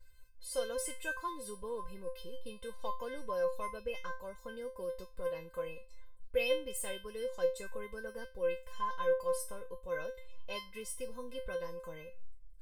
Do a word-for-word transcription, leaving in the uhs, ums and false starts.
চলচ্চিত্ৰখন যুৱ অভিমুখী কিন্তু সকলো বয়সৰ বাবে আকৰ্ষণীয় কৌতুক প্ৰদান কৰে, প্ৰেম বিচাৰিবলৈ সহ্য কৰিব লগা পৰীক্ষা আৰু কষ্টৰ ওপৰত এক দৃষ্টিভংগী প্ৰদান কৰে।